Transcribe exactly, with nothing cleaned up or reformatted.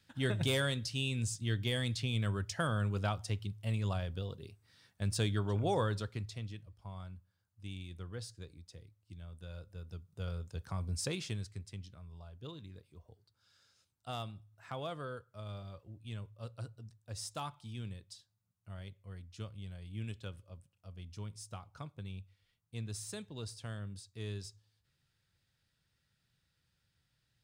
you're guaranteeing you're guaranteeing a return without taking any liability. And so your rewards are contingent upon the the risk that you take. You know, the the the the, the compensation is contingent on the liability that you hold. Um, however, uh, you know, a, a, a stock unit, all right, or a jo you know a unit of, of of a joint stock company, in the simplest terms, is